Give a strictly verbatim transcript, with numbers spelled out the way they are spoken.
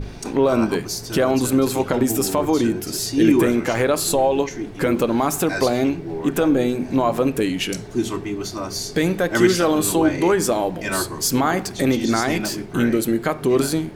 Lundy, que é um dos meus vocalistas favoritos. Ele tem carreira solo, canta no Master Plan e também no Avantasia. Pentakill já lançou dois álbuns, Smite and Ignite em dois mil e quatorze